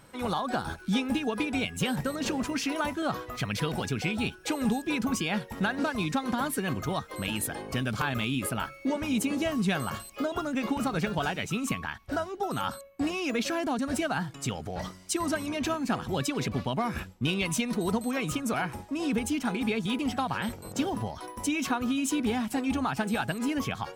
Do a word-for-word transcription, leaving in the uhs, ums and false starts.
用老梗，影帝我闭着眼睛都能数出十来个，什么车祸就失忆，中毒必吐血，男扮女装打死认不出，没意思，真的太没意思了，我们已经厌倦了，能不能给枯燥的生活来点新鲜感？能不能？你以为摔倒就能接吻？就不，就算一面撞上了，我就是不啵啵，宁愿亲土都不愿意亲嘴儿。你以为机场离别一定是告白？就不，机场依依惜别，在女主马上就要登机的时候，